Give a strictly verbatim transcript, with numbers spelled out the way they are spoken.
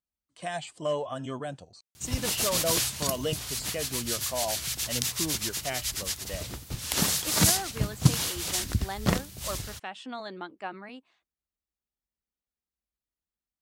Cash flow on your rentals. See the show notes for a link to schedule your call and improve your cash flow today. If you're a real estate agent, lender, or professional in Montgomery,